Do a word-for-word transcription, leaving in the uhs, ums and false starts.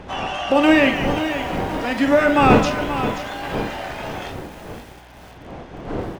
Bonne nuit. Thank you very much.